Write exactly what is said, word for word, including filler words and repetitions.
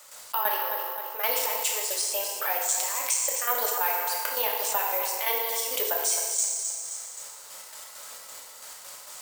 Audio. Manufacturers of same price stacks, amplifiers, preamplifiers, and E Q devices.